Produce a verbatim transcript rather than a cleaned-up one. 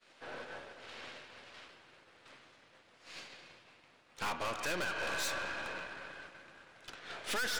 How about them apples? First